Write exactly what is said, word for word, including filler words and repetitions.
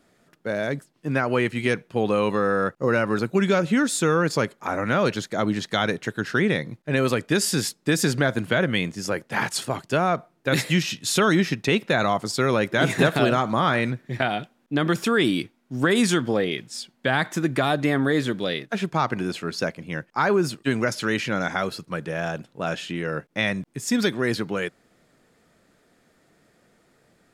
bags. In that way, if you get pulled over or whatever, it's like, what do you got here, sir? It's like, I don't know. It just got, we just got it trick or treating. And it was like, this is, this is methamphetamines. He's like, that's fucked up. That's you, sh- sir, you should take that, officer. Like, that's yeah. definitely not mine. Yeah. Number three, razor blades. Back to the goddamn razor blades. I should pop into this for a second here. I was doing restoration on a house with my dad last year, and it seems like razor blades.